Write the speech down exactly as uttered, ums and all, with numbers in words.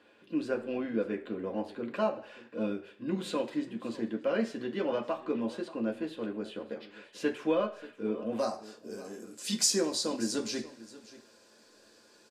Nous avons eu avec Laurence Colgrave, euh, nous centristes du Conseil de Paris, c'est de dire on ne va pas recommencer ce qu'on a fait sur les voies sur berge. Cette fois, euh, on va euh, fixer ensemble les objectifs.